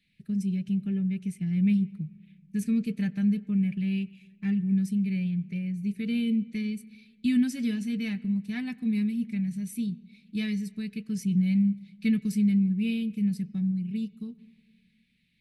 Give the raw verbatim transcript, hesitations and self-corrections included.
consigue aquí en Colombia que sea de México. Entonces como que tratan de ponerle algunos ingredientes diferentes y uno se lleva esa idea como que ah, la comida mexicana es así y a veces puede que cocinen, que no cocinen muy bien, que no sepa muy rico